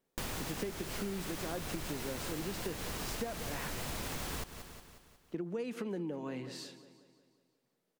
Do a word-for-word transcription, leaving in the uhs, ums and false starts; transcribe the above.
and to take the truths that God teaches us and just to step back, get away from the noise,